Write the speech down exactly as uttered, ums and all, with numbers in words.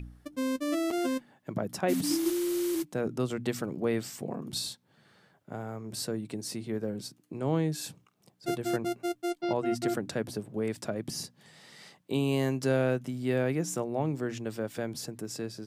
And by types, that those are different waveforms. Um, so you can see here there's noise, so different, all these different types of wave types. And uh, the uh, I guess the long version of F M synthesis is